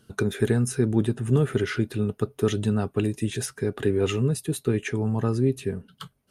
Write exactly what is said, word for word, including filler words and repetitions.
На Конференции будет вновь решительно подтверждена политическая приверженность устойчивому развитию.